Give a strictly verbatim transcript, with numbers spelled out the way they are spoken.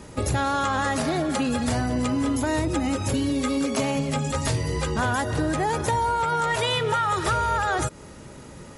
काज विलंबन कीजय आतुर